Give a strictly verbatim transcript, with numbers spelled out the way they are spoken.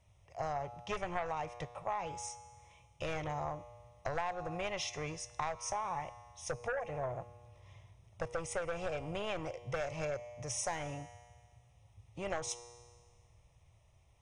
uh, given her life to Christ, and um, a lot of the ministries outside supported her, but they say they had men that, that had the same, you know,